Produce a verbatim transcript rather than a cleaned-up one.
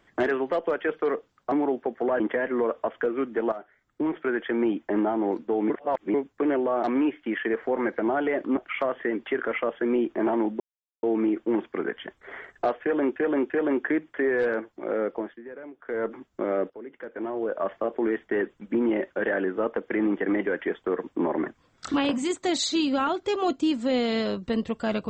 În rezultatul acestor, numărul populațiilor a scăzut de la unsprezece mii în anul două mii până la amnistii și reforme penale, șase, circa șase mii în anul două mii unsprezece. Astfel încât, încât, încât uh, considerăm că uh, politica penală a statului este bine realizată prin intermediul acestor norme. Mai există și alte motive pentru care